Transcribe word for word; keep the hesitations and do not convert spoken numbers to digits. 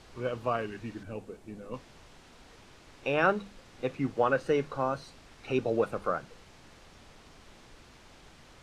that vibe if you can help it, you know? And, if you want to save costs, table with a friend.